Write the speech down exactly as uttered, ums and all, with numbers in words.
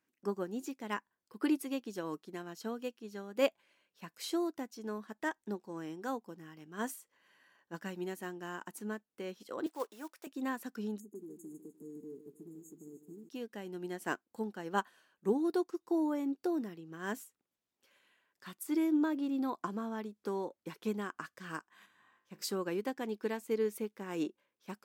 ごごにじから国立劇場沖縄小劇場で百姓たちの旗の公演が行われます。若い皆さんが集まって非常にこう意欲的な作品作りを続けている沖縄芝居研究会の皆さん、今回は朗読公演となります。活連間切りの雨割りと焼けな赤、百姓が豊かに暮らせる世界、百